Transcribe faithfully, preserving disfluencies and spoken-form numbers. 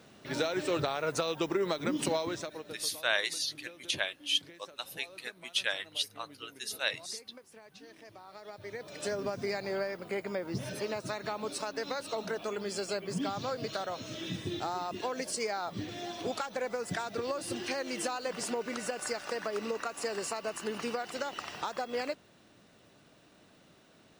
This face can be changed, but nothing can be changed until it is faced. უკადრებელს კადრულოს მთელი ძალების მობილიზაცია ხდება იმ ლოკაციაზე, სადაც მივდივართ და ადამიანები